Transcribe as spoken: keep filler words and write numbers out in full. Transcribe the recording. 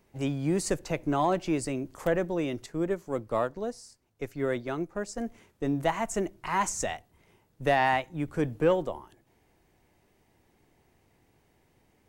The use of technology is incredibly intuitive regardless. If you're a young person, then that's an asset that you could build on.